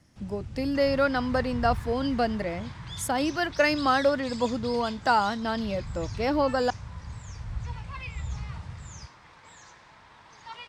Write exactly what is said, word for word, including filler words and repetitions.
ಗೊತ್ತಿಲ್ದೇ ಇರೋ ನಂಬರಿಂದ ಫೋನ್ ಬಂದ್ರೆ ಸೈಬರ್ ಕ್ರೈಮ್ ಮಾಡೋರಿರ್ಬಹುದು ಅಂತ ನಾನ್ ಎತ್ತೋಕೆ ಹೋಗಲ್ಲ.